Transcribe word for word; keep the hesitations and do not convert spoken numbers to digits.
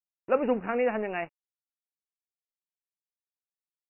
แล้วประชุมครั้งนี้จะทำยังไง